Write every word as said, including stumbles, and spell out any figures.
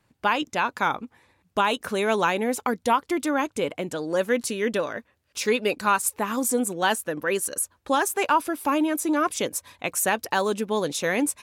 Byte dot com. Byte clear aligners are doctor-directed and delivered to your door. Treatment costs thousands less than braces. Plus, they offer financing options, accept eligible insurance,